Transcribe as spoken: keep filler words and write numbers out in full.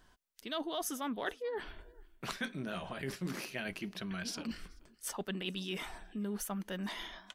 Do you know who else is on board here? No, I kind of keep to myself. I was hoping maybe you knew something.